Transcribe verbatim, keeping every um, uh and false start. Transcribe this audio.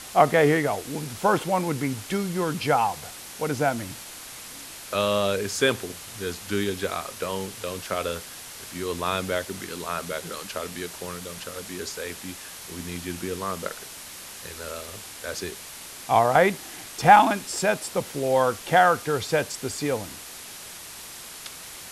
Okay, here you go. The first one would be do your job. What does that mean? Uh, it's simple. Just do your job. Don't don't try to, if you're a linebacker, be a linebacker. Don't try to be a corner. Don't try to be a safety. We need you to be a linebacker. And uh, that's it. All right. Talent sets the floor. Character sets the ceiling.